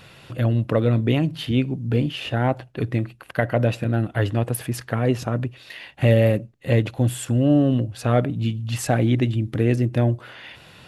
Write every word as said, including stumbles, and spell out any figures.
É um programa bem antigo, bem chato. Eu tenho que ficar cadastrando as notas fiscais, sabe? É, é de consumo, sabe? De, de saída de empresa. Então.